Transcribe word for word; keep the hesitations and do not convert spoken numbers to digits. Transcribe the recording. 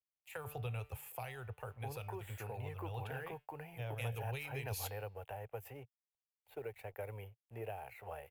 careful to note the fire department is under the control of the military, and the way they dis- सुरक्षाकर्मी निराश भए